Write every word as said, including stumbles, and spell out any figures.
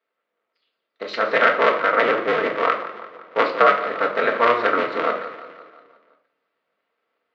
Esaterako garraio publikoak, postak eta telefono zerbitzuak.